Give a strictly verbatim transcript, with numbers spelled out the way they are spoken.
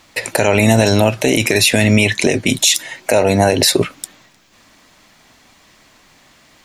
Carolina del Norte y creció en Myrtle Beach, Carolina del Sur.